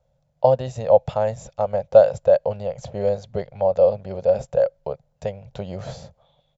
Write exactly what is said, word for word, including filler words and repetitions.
All these it opines are methods that only experienced brick model builders that would think to use